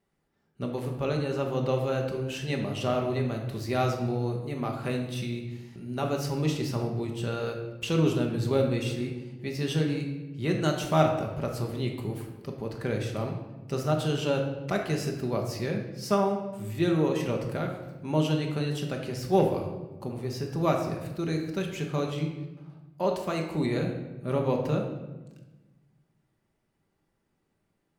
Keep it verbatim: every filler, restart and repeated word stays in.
No bo wypalenie zawodowe to już nie ma żaru, nie ma entuzjazmu, nie ma chęci, nawet są myśli samobójcze, przeróżne złe myśli, więc jeżeli jedna czwarta pracowników, to podkreślam, to znaczy, że takie sytuacje są w wielu ośrodkach, może niekoniecznie takie słowa, tylko mówię sytuacje, w których ktoś przychodzi, odfajkuje robotę,